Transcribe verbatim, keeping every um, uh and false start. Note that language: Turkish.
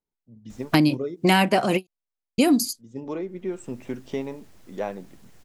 Bizim Hani burayı nerede arayayım biliyor musun? bizim burayı biliyorsun, Türkiye'nin yani